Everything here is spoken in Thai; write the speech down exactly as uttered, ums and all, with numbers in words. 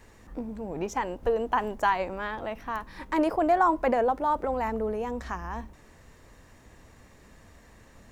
โอ้โหดิฉันตื่นตันใจมากเลยค่ะอันนี้คุณได้ลองไปเดินรอบๆโรงแรมดูหรือยังคะ